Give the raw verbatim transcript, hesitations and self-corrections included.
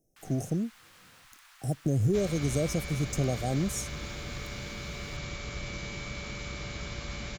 Kuchen hat eine höhere gesellschaftliche Toleranz